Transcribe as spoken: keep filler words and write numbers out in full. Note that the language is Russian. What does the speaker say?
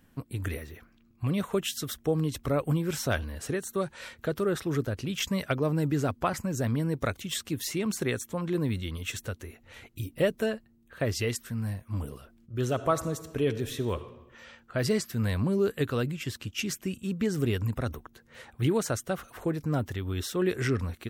и грязи. Мне хочется вспомнить про универсальное средство, которое служит отличной, а главное безопасной заменой практически всем средствам для наведения чистоты. И это хозяйственное мыло. Безопасность прежде всего. Хозяйственное мыло – экологически чистый и безвредный продукт. В его состав входят натриевые соли жирных кислот,